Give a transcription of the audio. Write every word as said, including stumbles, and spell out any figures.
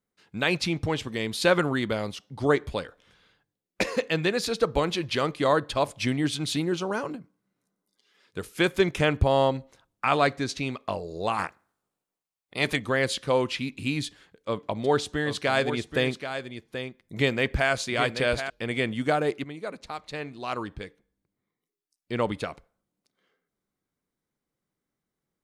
nineteen points per game, seven rebounds, great player. And then it's just a bunch of junkyard, tough juniors and seniors around him. They're fifth in KenPom. I like this team a lot. Anthony Grant's coach. He he's a, a more experienced a, guy a more than you think. Guy than you think. Again, they passed the again, eye test, pass- and again, you got a. I mean, you got a top ten lottery pick in Obi Toppin.